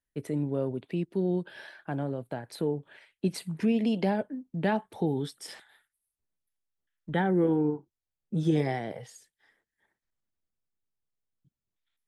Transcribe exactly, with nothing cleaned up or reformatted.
getting well with people and all of that. So it's really that that post, that role, yes.